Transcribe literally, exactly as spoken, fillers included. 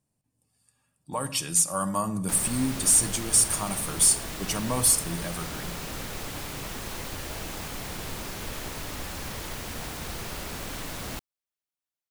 Larches are among the few deciduous conifers which are mostly evergreen.